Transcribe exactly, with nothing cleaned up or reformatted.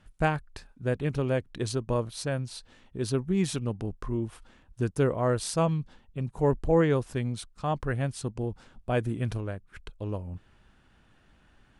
fact that intellect is above sense is a reasonable proof that there are some incorporeal things comprehensible by the intellect alone.